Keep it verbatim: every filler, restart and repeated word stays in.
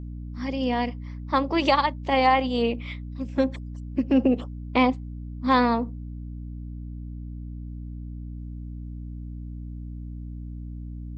अरे यार, हमको याद था यार ये। ऐस हाँ।